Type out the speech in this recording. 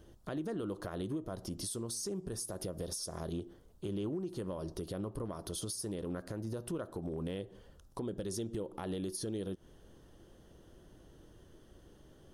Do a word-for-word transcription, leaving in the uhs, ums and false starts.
A livello locale i due partiti sono sempre stati avversari e le uniche volte che hanno provato a sostenere una candidatura comune, come per esempio alle elezioni regionali